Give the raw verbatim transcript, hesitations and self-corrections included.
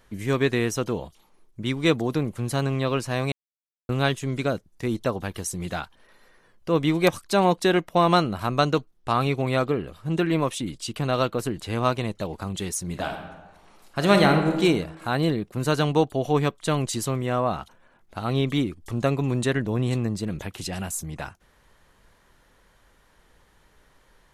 위협에 대해서도 미국의 모든 군사 능력을 사용해 응할 준비가 돼 있다고 밝혔습니다. 또 미국의 확장 억제를 포함한 한반도 방위 공약을 흔들림 없이 지켜나갈 것을 재확인했다고 강조했습니다. 하지만 양국이 한일 군사정보보호협정 지소미아와 방위비 분담금 문제를 논의했는지는 밝히지 않았습니다.